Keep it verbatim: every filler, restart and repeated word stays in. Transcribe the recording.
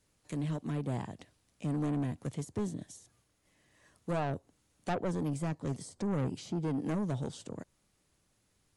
and help my dad in Winnemac with his business. Well, that wasn't exactly the story. She didn't know the whole story.